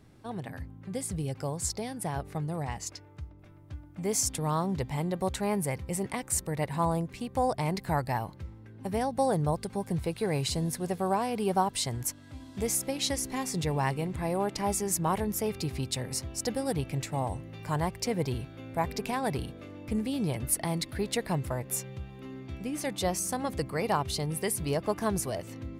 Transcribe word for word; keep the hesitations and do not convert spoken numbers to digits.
This vehicle stands out from the rest. This strong, dependable Transit is an expert at hauling people and cargo. Available in multiple configurations with a variety of options, this spacious passenger wagon prioritizes modern safety features, stability control, connectivity, practicality, convenience, and creature comforts. These are just some of the great options this vehicle comes with: